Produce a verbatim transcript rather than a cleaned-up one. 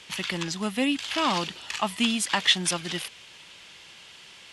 Africans were very proud of these actions of the defense.